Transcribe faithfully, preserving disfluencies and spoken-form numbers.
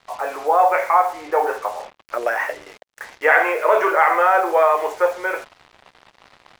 الواضحة في دولة قطر. الله يحييك. يعني رجل أعمال ومستثمر